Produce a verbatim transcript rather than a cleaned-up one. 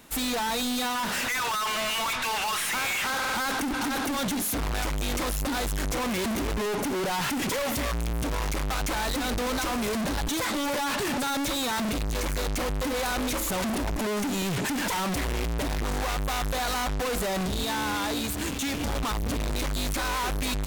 Fiainha, eu amo muito você. A, a, a condição é o que nos faz cometer loucura. Eu vou batalhando na humildade pura. Na minha mente executei a missão do cumprir. Amor eterno a favela, pois é minha raiz. Tipo uma feliz ave